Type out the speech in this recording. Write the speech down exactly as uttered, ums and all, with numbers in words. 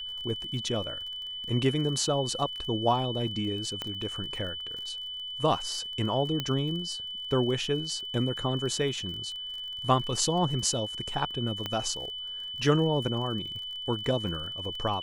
with each other, and giving themselves up to the wild ideas of their different characters. Thus, in all their dreams, their wishes, and their conversations, Vampa saw himself the captain of a vessel, general of an army, or governor of a province.